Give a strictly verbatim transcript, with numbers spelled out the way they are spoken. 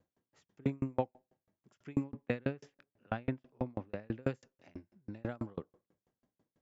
Springwood, Springwood Terrace, Lions Home of the Elders, and Neram Road.